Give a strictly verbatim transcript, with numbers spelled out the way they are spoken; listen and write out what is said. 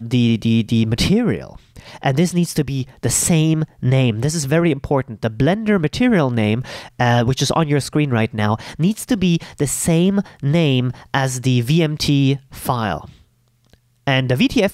the, the, the material. And this needs to be the same name. This is very important. The Blender material name, uh, which is on your screen right now, needs to be the same name as the V M T file. And the V T F